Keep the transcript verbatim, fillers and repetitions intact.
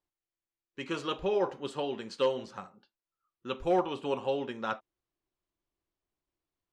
Because Laporte was holding Stone's hand. Laporte was the one holding that